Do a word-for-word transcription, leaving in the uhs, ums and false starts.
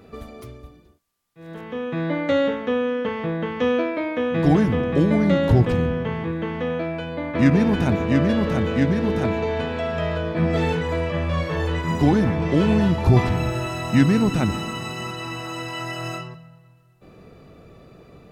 ご縁応援貢献、夢の種、夢の種、夢の種。ご縁応援貢献、夢の種。